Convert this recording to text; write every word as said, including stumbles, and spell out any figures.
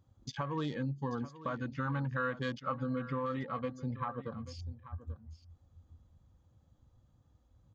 is heavily influenced by the German heritage of the majority of its inhabitants.